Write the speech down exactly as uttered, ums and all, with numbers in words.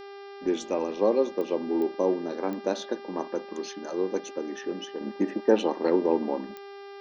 Des d'aleshores desenvolupà una gran tasca com a patrocinador d'expedicions científiques arreu del món.